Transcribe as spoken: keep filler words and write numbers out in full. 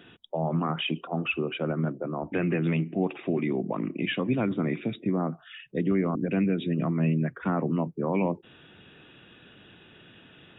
a másik hangsúlyos elem ebben a rendezvény portfólióban. És a Világzenei Fesztivál egy olyan rendezvény, amelynek három napja alatt